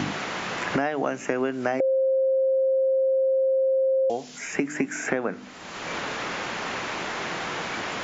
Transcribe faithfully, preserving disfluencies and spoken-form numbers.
nine one seven nine six six seven.